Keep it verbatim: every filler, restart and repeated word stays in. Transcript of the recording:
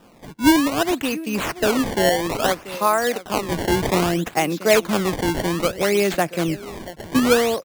you navigate these spaces of hard conversations and gray conversations or areas that can feel